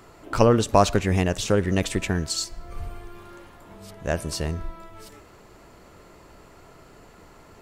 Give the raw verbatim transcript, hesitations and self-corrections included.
Colorless boss card to your hand at the start of your next three turns. That's insane.